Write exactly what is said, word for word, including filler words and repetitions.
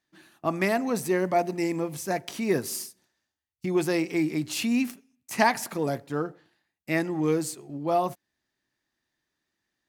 A man was there by the name of Zacchaeus. He was a, a, a chief tax collector and was wealthy.